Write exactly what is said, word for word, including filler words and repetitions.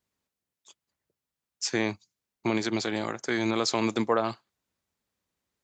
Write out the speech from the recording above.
Sí, buenísima serie. Ahora estoy viendo la segunda temporada.